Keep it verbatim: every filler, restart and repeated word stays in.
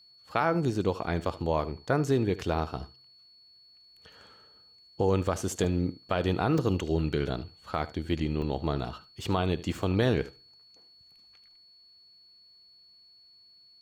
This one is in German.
Fragen wir sie doch einfach morgen, dann sehen wir klarer. Und was ist denn bei den anderen Drohnenbildern? Fragte Willi nur noch mal nach. Ich meine, die von Mel.